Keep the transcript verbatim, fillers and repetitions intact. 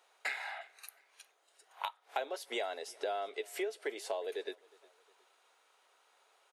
I must be honest, um, it feels pretty solid. It